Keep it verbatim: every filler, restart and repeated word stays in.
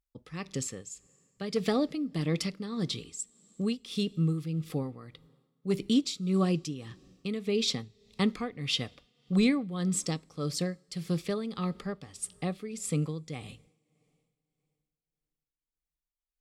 practices. By developing better technologies, we keep moving forward. With each new idea, innovation, and partnership, we're one step closer to fulfilling our purpose every single day.